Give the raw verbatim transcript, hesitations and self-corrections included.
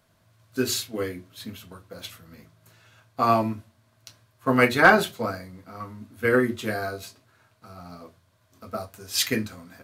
this way seems to work best for me. Um, for my jazz playing, I'm very jazzed uh, about the skin tone